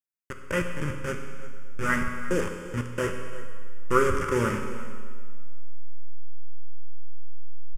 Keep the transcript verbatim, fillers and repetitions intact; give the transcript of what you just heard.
Station ranked fourth in the state for scoring.